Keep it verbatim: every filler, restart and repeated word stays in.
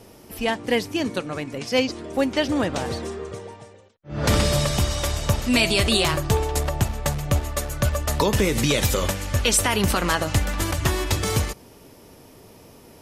trescientos noventa y seis Fuentes Nuevas. Mediodía. COPE Bierzo. Estar informado.